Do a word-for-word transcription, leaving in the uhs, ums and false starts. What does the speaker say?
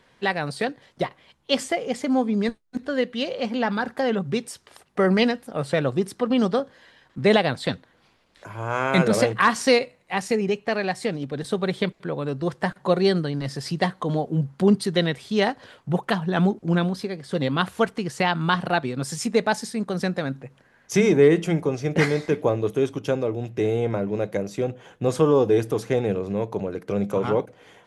la canción, ya, ese, ese movimiento de pie es la marca de los beats per minute, o sea, los beats por minuto de la canción. Ah, Entonces hace, hace directa relación y por eso, por ejemplo, cuando tú estás corriendo y necesitas como un punch de energía, buscas la mu- una música que suene más fuerte y que sea más rápido. No sé si te pasa eso inconscientemente. Sí, de hecho, inconscientemente cuando estoy escuchando algún tema, alguna canción, no solo de estos géneros, ¿no? Como electrónica o Ajá. rock,